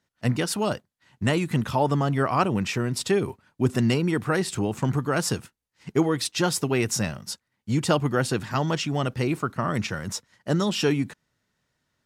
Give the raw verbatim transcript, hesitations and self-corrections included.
And guess what? Now you can call them on your auto insurance too with the Name Your Price tool from Progressive. It works just the way it sounds. You tell Progressive how much you want to pay for car insurance, and they'll show you.